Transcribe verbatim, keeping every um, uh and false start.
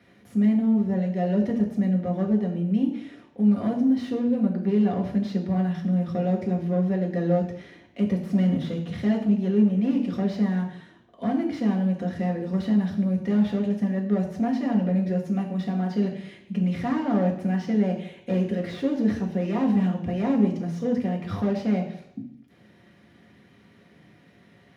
עצמנו ולגלות את עצמנו ברובד המיני, הוא מאוד משול ומקביל לאופן שבו אנחנו יכולות לבוא ולגלות את עצמנו, שכחלק מגילוי מיני, ככל שהעונג שלנו מתרחב, וככל שאנחנו יותר שעות לצאת להיות בעוצמה שלנו, בין אם זו עוצמה, כמו שאמרת, של גניחה, או עוצמה של התרגשות וחוויה והרפיה והתמסרות, כי ככל ש...